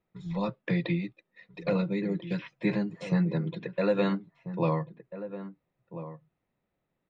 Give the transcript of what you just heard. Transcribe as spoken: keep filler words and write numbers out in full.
What they did, the elevator just didn't send them to the eleventh floor.